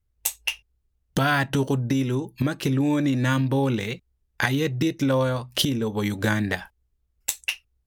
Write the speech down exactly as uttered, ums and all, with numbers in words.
Bar tuko odilo ma kilwongo ni Namboole aye dit loyo ki i lobo Uganda.